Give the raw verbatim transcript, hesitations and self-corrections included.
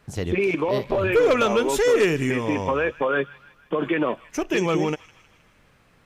En serio. Sí, vos eh, podés. Estoy hablando en serio. Sí, sí, podés, podés. ¿Por qué no? Yo tengo sí, alguna...